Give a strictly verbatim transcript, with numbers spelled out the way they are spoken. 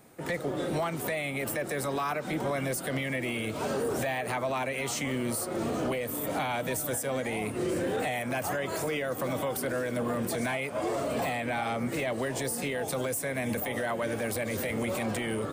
Pick one thing, it's that there's a lot of people in this community that have a lot of issues with uh, this facility, and that's very clear from the folks that are in the room tonight. And um, yeah, we're just here to listen and to figure out whether there's anything we can do.